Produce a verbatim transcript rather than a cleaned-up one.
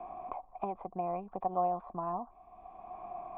answered Mary with a loyal smile.